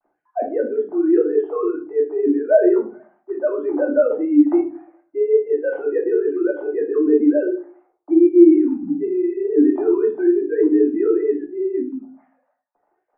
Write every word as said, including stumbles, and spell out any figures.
aquí a tu estudio de Sol F M Radio. Estamos encantados, sí, sí. Eh, esta asociación es una asociación vecinal y eh, el deseo nuestro es que esta intención es eh,